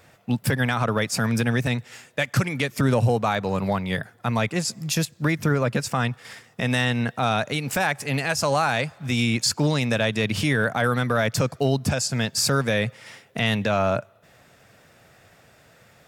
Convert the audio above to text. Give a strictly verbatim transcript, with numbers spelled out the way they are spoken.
figuring out how to write sermons and everything, that couldn't get through the whole Bible in one year. I'm like, it's just read through it, like it's fine. And then, uh, in fact, in S L I, the schooling that I did here, I remember I took Old Testament survey, and uh,